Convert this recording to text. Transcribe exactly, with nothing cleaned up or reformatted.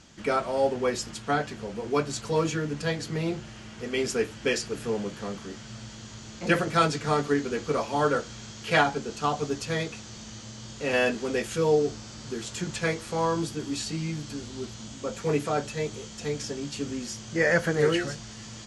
You've got all the waste that's practical. But what does closure of the tanks mean? It means they basically fill them with concrete. Different kinds of concrete, but they put a harder cap at the top of the tank. And when they fill, there's two tank farms that received with about twenty-five tank, tanks in each of these yeah, F and H, areas. Right?